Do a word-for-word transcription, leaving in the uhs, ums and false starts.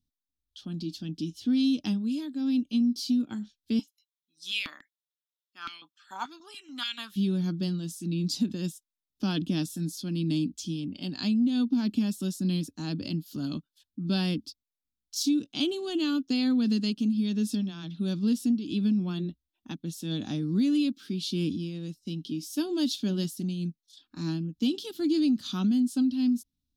twenty twenty-three, and we are going into our fifth year. Now, probably none of you have been listening to this podcast since twenty nineteen, and I know podcast listeners ebb and flow, but to anyone out there, whether they can hear this or not, who have listened to even one episode, I really appreciate you. Thank you so much for listening. Um, thank you for giving comments. Sometimes